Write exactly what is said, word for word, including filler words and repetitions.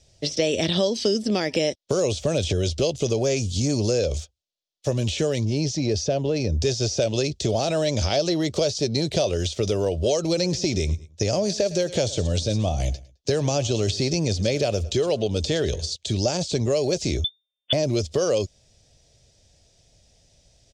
Thursday at Whole Foods Market. Burrow's furniture is built for the way you live. From ensuring easy assembly and disassembly to honoring highly requested new colors for their award-winning seating, they always have their customers in mind. Their modular seating is made out of durable materials to last and grow with you. And with Burrow,